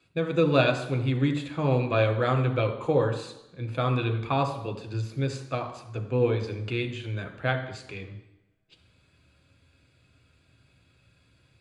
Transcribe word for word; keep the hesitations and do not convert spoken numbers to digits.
Nevertheless, when he reached home by a roundabout course, and found it impossible to dismiss thoughts of the boys engaged in that practice game,